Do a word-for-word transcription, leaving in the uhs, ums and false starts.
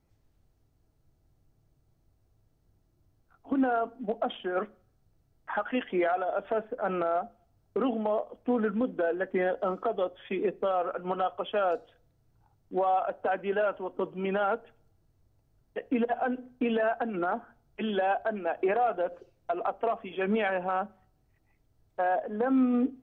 هنا مؤشر حقيقي على أساس أن رغم طول المدة التي انقضت في إطار المناقشات والتعديلات والتضمينات إلى أن إلى أن إلا أن إرادة الأطراف جميعها لم